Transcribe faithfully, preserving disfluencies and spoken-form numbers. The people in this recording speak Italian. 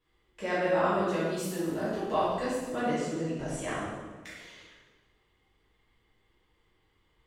che avevamo già visto in un altro podcast, ma adesso le ripassiamo.